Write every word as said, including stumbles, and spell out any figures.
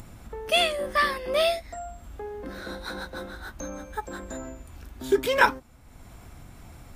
ケンさんです。好きな